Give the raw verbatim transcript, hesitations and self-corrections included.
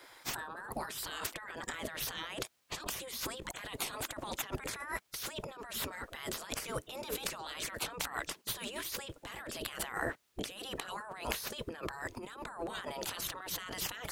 Firmer or softer on either side. Helps you sleep at a comfortable temperature. Sleep Number Smart Beds lets you individualize your comfort, so you sleep better together. J D Power ranks Sleep Number number one in customer satisfaction.